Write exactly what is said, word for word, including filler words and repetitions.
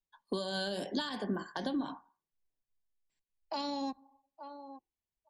和辣的、麻的嘛。哦哦，